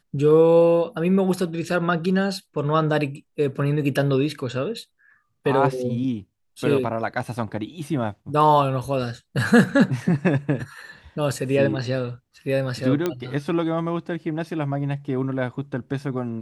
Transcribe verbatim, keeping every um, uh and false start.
Yo, a mí me gusta utilizar máquinas por no andar y- eh, poniendo y quitando discos, ¿sabes? Pero Ah, sí, pero sí, para la casa son carísimas. no, no jodas. No, sería Sí, demasiado, sería yo demasiado. creo que Para eso es lo que más me gusta del gimnasio, las máquinas que uno les ajusta el peso con